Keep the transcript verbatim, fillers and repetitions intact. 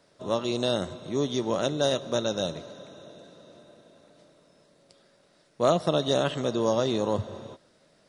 وغناه يوجب أن لا يقبل ذلك. وأخرج أحمد وغيره